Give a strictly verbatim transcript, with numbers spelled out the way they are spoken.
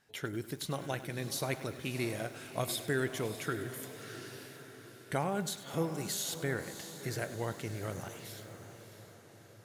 truth. It's not like an encyclopedia of spiritual truth. God's Holy Spirit is at work in your life.